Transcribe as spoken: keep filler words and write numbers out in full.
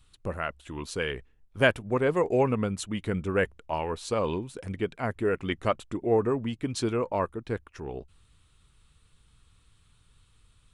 Perhaps you will say that whatever ornaments we can direct ourselves and get accurately cut to order we consider architectural.